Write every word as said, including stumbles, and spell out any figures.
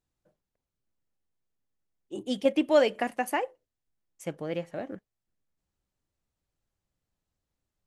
¿Y, y qué tipo de cartas hay? Se podría saber, ¿no?